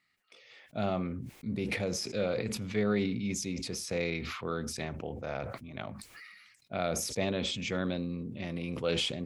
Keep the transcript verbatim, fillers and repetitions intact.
Um, because uh, it's very easy to say, for example, that, you know, uh, Spanish, German, and English and